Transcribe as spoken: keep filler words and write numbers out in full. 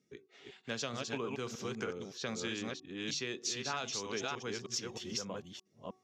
对，那像是布伦特福德，像是一些其他的球队就会是解题的嘛。